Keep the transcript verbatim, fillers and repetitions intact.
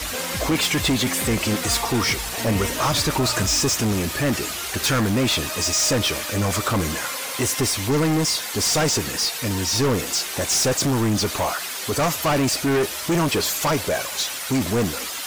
Quick strategic thinking is crucial, and with obstacles consistently impending, determination is essential in overcoming them. It's this willingness, decisiveness, and resilience that sets Marines apart. With our fighting spirit, we don't just fight battles, we win them.